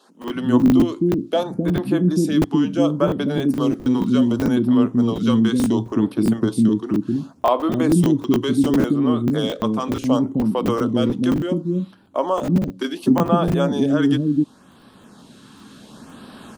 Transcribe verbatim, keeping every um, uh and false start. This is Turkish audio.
bölüm yoktu. Ben dedim ki hep lise boyunca ben beden eğitimi öğretmeni olacağım, beden eğitimi öğretmeni olacağım, besyo okurum, kesin besyo okurum. Abim besyo okudu, besyo mezunu, e, atandı şu an Urfa'da öğretmenlik yapıyor. Ama dedi ki bana yani her gece